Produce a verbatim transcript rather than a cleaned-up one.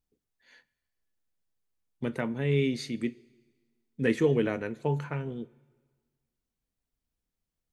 มันทำให้ชีวิตในช่วงเวลานั้นค่อนข้าง